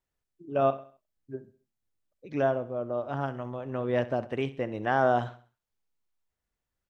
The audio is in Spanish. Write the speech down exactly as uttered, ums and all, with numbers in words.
Lo, claro, pero lo- ajá, no, me- no voy a estar triste ni nada.